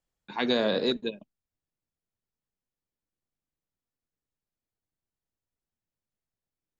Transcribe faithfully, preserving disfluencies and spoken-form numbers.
حاجه ايه ده؟